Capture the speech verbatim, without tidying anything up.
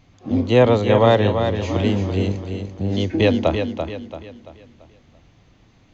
Где разговаривать, блин, не пета.